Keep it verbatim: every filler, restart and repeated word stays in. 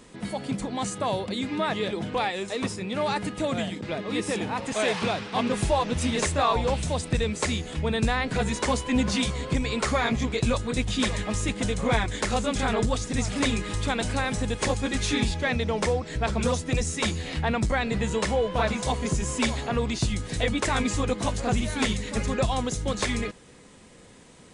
Fucking took my style. Are you mad, yeah. little biters? Hey, listen, you know what I had to tell you, blood? What you telling? I had to say, blood, I'm the father to your style. You're a fostered M C. When a nine, cause it's costing a G. Committing crimes, you'll get locked with a key. I'm sick of the gram, cause I'm trying to wash to this clean. Trying to climb to the top of the tree. Stranded on road like I'm lost in the sea. And I'm branded as a rogue by these officers, see? I know this you. Every time he saw the cops, cause he flee. Until the armed response unit